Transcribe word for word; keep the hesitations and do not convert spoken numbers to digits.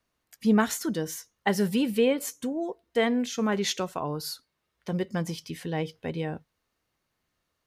Wie machst du das? Also wie wählst du denn schon mal die Stoffe aus, damit man sich die vielleicht bei dir